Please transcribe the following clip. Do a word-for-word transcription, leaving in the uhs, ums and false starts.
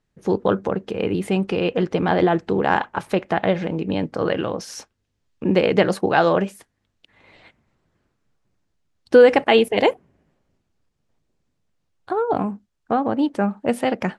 fútbol porque dicen que el tema de la altura afecta el rendimiento de los, de, de los jugadores. ¿Tú de qué país eres? Oh, oh, bonito, es cerca.